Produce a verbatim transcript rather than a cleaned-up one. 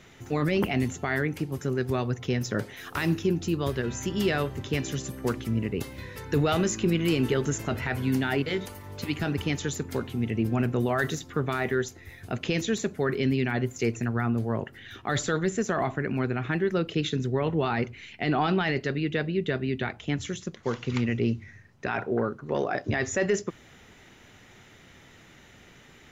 forming and inspiring people to live well with cancer. I'm Kim Thiboldeaux, C E O of the Cancer Support Community. The wellness community and Gilda's Club have united to become the Cancer Support Community, one of the largest providers of cancer support in the United States and around the world. Our services are offered at more than one hundred locations worldwide and online at w w w dot cancer support community dot org. Well, I, I've said this before.